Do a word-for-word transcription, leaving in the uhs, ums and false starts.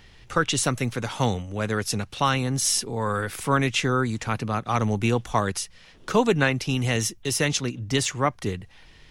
purchase something for the home, whether it's an appliance or furniture. You talked about automobile parts. COVID nineteen has essentially disrupted